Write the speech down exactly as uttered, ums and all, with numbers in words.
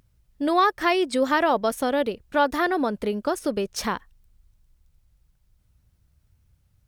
ନୂଆଖାଇ ଜୁହାର ଅବସରରେ ପ୍ରଧାନମନ୍ତ୍ରୀଙ୍କ ଶୁଭେଚ୍ଛା ।